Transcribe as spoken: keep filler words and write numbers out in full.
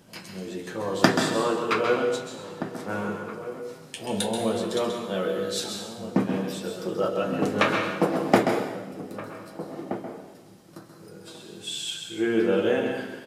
Nosy cars on the side at the moment. Um, one more, where's it gone? There it is. Okay, so put that back in there. Let's just screw that in.